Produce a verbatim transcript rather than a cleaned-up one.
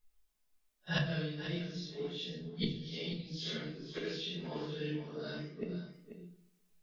Isolation became concerned with Christian motivated philanthropy.